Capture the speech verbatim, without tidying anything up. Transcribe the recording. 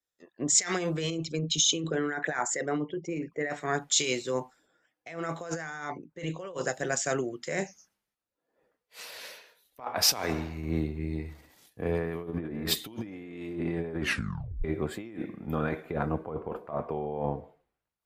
Siamo in venti venticinque in una classe, abbiamo tutti il telefono acceso. È una cosa pericolosa per la salute? Ma sai, eh, voglio dire, gli studi ricerche così non è che hanno poi portato